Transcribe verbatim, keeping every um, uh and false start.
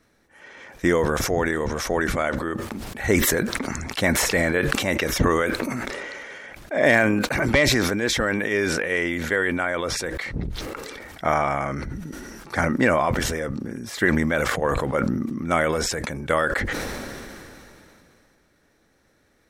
The over forty, over forty-five group hates it, can't stand it, can't get through it. And Banshees of Inisherin is a very nihilistic, um, kind of, you know, obviously a, extremely metaphorical, but nihilistic and dark